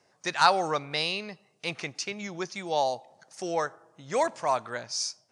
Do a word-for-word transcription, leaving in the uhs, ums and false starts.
that I will remain and continue with you all for your progress